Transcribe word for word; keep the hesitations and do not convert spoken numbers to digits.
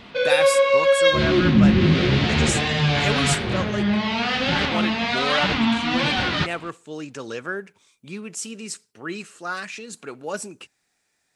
best books or whatever, but I just, I always felt like I wanted more out of McEwan and I never fully delivered. You would see these brief flashes, but it wasn't